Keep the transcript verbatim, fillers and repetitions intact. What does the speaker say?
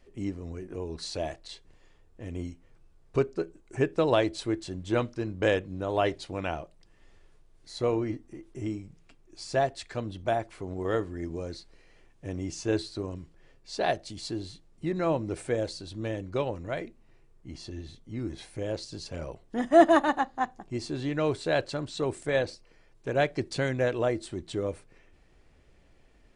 even with old Satch. And he put the hit the light switch and jumped in bed, and the lights went out. So he, he Satch comes back from wherever he was, and he says to him, Satch, he says, you know I'm the fastest man going, right? He says, you as fast as hell. He says, you know, Satch, I'm so fast that I could turn that light switch off